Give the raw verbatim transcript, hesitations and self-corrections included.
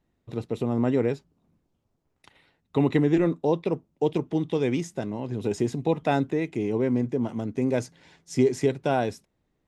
otras personas mayores, como que me dieron otro, otro punto de vista, ¿no? O sea, sí es importante que obviamente ma- mantengas cie- cierta,